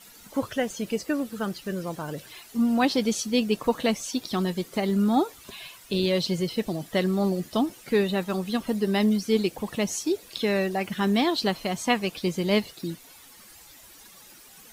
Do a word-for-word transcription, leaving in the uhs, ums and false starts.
Cours classiques, est-ce que vous pouvez un petit peu nous en parler? Moi, j'ai décidé que des cours classiques, il y en avait tellement, et je les ai fait pendant tellement longtemps que j'avais envie en fait de m'amuser. Les cours classiques, la grammaire, je la fais assez avec les élèves qui